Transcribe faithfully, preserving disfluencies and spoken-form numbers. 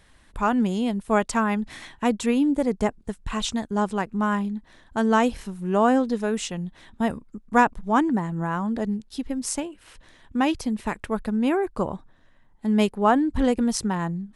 Pardon me, and for a time I dreamed that a depth of passionate love like mine, a life of loyal devotion, might wrap one man round and keep him safe, might in fact work a miracle, and make one polygamous man